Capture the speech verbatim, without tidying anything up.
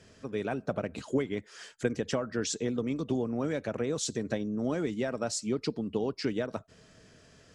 del alta para que juegue frente a Chargers el domingo. Tuvo nueve acarreos, setenta y nueve yardas y ocho punto ocho yardas